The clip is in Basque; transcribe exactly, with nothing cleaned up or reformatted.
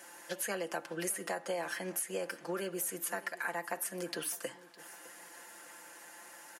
Sozial eta publizitate agentziek gure bizitzak arakatzen dituzte.